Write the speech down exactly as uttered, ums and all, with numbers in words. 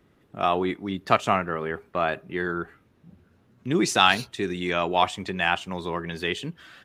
Uh, we, we touched on it earlier, but you're newly signed to the uh, Washington Nationals organization.